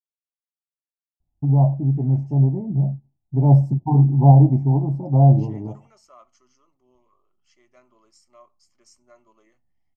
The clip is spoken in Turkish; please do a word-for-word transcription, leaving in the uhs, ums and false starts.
Bir aktivite mesele değil de biraz sporvari bir şey olursa daha iyi Şey olur. durumu nasıl abi çocuğun bu şeyden dolayı sınav stresinden dolayı?